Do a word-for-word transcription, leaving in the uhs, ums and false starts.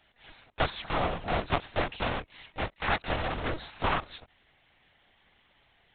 the strongholds of thinking and acting on those thoughts